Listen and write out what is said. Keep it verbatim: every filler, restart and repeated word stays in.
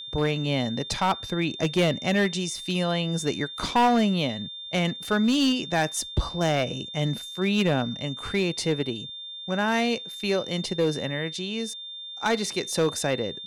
bring in. The top three, again, energies, feelings that you're calling in. And for me, that's play and freedom and creativity. When I feel into those energies, I just get so excited.